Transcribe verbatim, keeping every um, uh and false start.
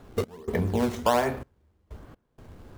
that we're influenced by it.